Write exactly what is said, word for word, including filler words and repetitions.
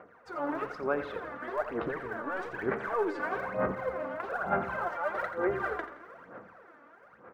It's only insulation. You're making the rest of your cozy.